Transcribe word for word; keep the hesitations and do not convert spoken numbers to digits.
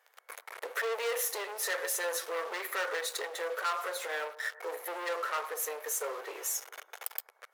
The previous student services were refurbished into a conference room with video conferencing facilities.